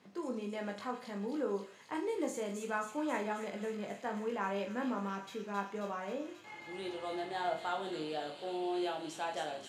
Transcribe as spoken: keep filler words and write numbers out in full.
သူ့အနေနဲ့မထောက်ခံဘူးလို့အနှစ်၂၀နီးပါးခွင့်ရရောက်တဲ့အလုပ်နဲ့အသက်မွေးလာတဲ့မမမာဖြူကပြောပါတယ်။လူတွေတော်တော်များများတော့ပါဝင်နေရတော့ခွန်ရောက်ပြီးစားကြတာ